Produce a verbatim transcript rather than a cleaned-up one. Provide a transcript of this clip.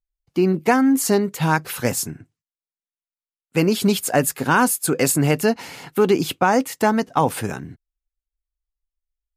Den ganzen Tag fressen. Wenn ich nichts als Gras zu essen hätte, würde ich bald damit aufhören.